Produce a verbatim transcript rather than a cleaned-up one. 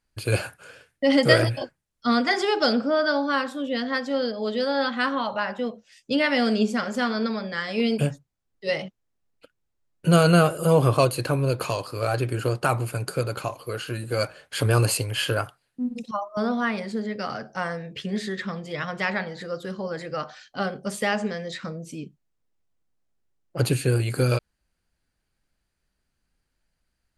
是，对，但是对，嗯，但其实本科的话，数学它就我觉得还好吧，就应该没有你想象的那么难，因为哎，对。那那那我很好奇他们的考核啊，就比如说大部分课的考核是一个什么样的形式啊？嗯，考核的话也是这个，嗯，平时成绩，然后加上你这个最后的这个，嗯，assessment 的成绩。啊，就是有一个